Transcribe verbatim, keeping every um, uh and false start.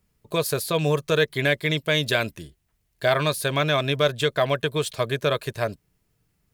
ଲୋକ ଶେଷ ମୁହୂର୍ତ୍ତରେ କିଣାକିଣି ପାଇଁ ଯାଆନ୍ତି, କାରଣ ସେମାନେ ଅନିବାର୍ଯ୍ୟ କାମଟିକୁ ସ୍ଥଗିତ ରଖିଥାନ୍ତି ।